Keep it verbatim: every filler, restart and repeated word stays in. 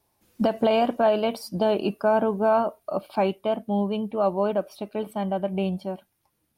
The player pilots the Ikaruga fighter, moving to avoid obstacles and other danger.